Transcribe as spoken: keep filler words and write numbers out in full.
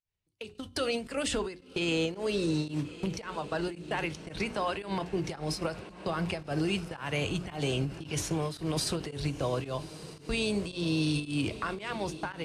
È tutto un incrocio perché noi puntiamo a valorizzare il territorio, ma puntiamo soprattutto anche a valorizzare i talenti che sono sul nostro territorio. Quindi amiamo stare